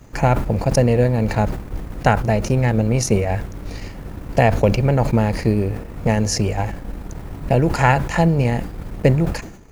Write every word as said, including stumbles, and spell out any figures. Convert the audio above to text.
ครับผมเข้าใจในเรื่องนั้นครับตราบใดที่งานมันไม่เสียแต่ผลที่มันออกมาคืองานเสียแล้วลูกค้าท่านเนี้ยเป็นลูกค้า